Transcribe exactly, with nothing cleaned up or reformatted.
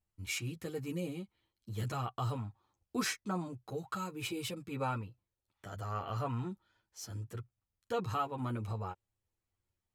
शीतलदिने यदा अहम् उष्णं कोकाविशेषं पिबामि तदा अहं सन्तृप्तभावम् अनुभवामि।